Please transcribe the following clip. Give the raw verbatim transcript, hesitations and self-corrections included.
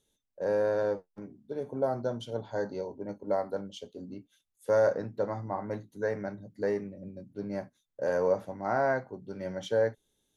آه، الدنيا كلها عندها مشاغل حياتية، والدنيا كلها عندها المشاكل دي. فأنت مهما عملت دايما هتلاقي إن إن الدنيا آه، واقفة معاك، والدنيا مشاكل.